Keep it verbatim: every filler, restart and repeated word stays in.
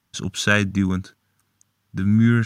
opzij duwend. De muur